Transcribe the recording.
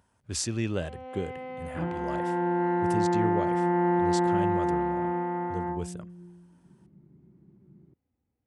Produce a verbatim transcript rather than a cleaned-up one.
Vasily led a good and happy life with his dear wife, and his kind mother-in-law lived with them.